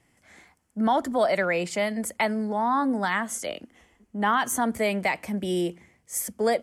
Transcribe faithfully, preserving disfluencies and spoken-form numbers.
multiple iterations and long lasting, not something that can be split